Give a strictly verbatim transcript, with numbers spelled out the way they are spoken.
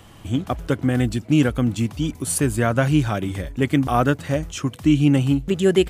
अब तक मैंने जितनी रकम जीती उससे ज्यादा ही हारी है, लेकिन आदत है छूटती ही नहीं। वीडियो देखने